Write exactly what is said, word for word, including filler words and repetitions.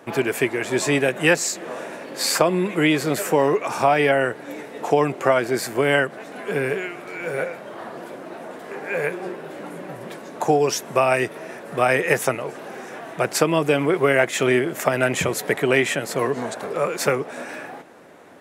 To the figures, you see that yes, some reasons for higher corn prices were uh, uh, uh, caused by by ethanol, but some of them were actually financial speculations, or uh, so.